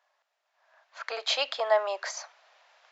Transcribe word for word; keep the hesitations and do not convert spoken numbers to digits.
включи киномикс